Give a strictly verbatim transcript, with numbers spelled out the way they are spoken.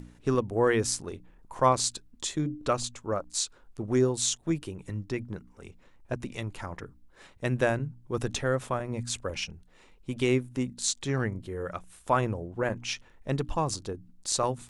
He laboriously crossed two dust ruts, the wheels squeaking indignantly at the encounter, and then, with a terrifying expression, he gave the steering gear a final wrench and deposited self